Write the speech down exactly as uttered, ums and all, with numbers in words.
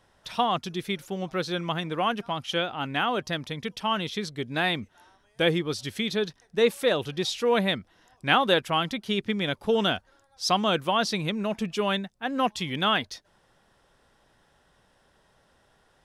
hard to defeat former President Mahinda Rajapaksa are now attempting to tarnish his good name. Though he was defeated, they failed to destroy him. Now they're trying to keep him in a corner. Some are advising him not to join and not to unite.